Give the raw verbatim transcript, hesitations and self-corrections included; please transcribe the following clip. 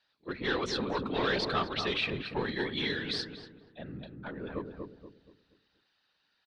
We're here with some more glorious conversation for your ears, and I really hope